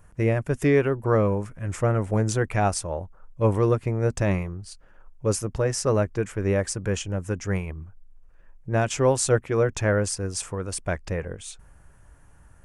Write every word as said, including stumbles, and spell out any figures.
The amphitheater grove in front of Windsor Castle, overlooking the Thames, was the place selected for the exhibition of the Dream. Natural circular terraces for the spectators.